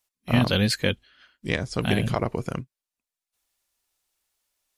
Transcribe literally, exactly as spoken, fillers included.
Yeah, um, that is good. Yeah, so I'm getting and, caught up with him.